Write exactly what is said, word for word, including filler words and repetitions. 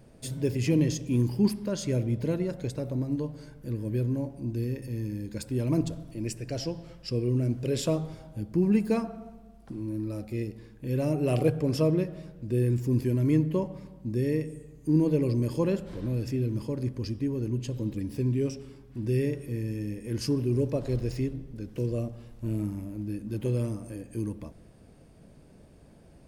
Decisiones injustas y arbitrarias que está tomando el Gobierno de eh, Castilla-La Mancha, en este caso sobre una empresa eh, pública en la que era la responsable del funcionamiento de uno de los mejores, por no decir el mejor dispositivo de lucha contra incendios de eh, el sur de Europa, que es decir, de toda, uh, de, de toda eh, Europa.